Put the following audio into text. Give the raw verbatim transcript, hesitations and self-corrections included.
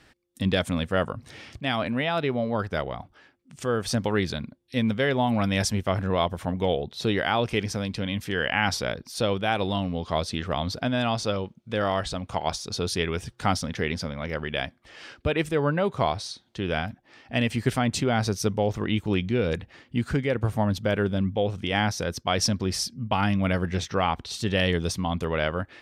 indefinitely forever. Now, in reality, it won't work that well for a simple reason. In the very long run, the S and P five hundred will outperform gold. So you're allocating something to an inferior asset. So that alone will cause huge problems. And then also there are some costs associated with constantly trading something like every day. But if there were no costs to that, and if you could find two assets that both were equally good, you could get a performance better than both of the assets by simply buying whatever just dropped today or this month or whatever,